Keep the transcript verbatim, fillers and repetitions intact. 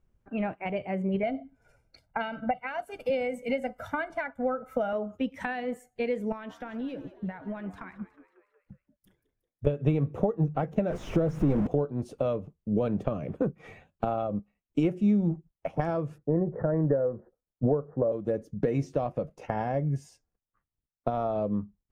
you know, edit as needed. Um, but as it is, it is a contact workflow because it is launched on you that one time. The, the important, I cannot stress the importance of one time. um, if you have any kind of workflow that's based off of tags, um,